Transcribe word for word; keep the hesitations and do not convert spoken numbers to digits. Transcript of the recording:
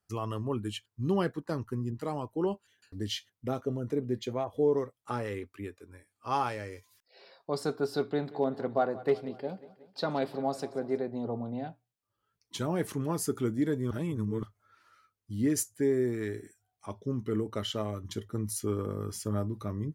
la nămol, deci nu mai puteam când intram acolo. Deci dacă mă întreb de ceva horror, aia e, prietene, aia e. O să te surprind cu o întrebare tehnică. Cea mai frumoasă clădire din România? Cea mai frumoasă clădire din România este, acum pe loc așa, încercând să, să-mi aduc aminte,